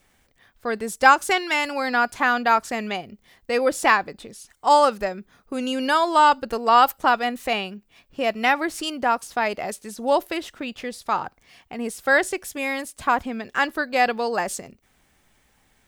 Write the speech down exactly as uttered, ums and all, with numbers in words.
For these Dachshund men were not town Dachshund men. They were savages, all of them, who knew no law but the law of club and fang. He had never seen dogs fight as these wolfish creatures fought, and his first experience taught him an unforgettable lesson.